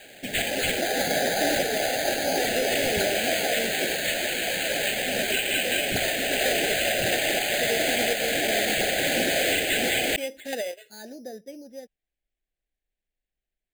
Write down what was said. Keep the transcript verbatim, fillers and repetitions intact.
अच्छा रहेगा। आलू डलते ही मुझे